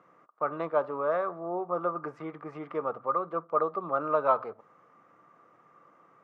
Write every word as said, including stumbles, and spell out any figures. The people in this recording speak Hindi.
पढ़ने का जो है वो मतलब घसीट घसीट के मत पढ़ो, जब पढ़ो तो मन लगा के पढ़ो।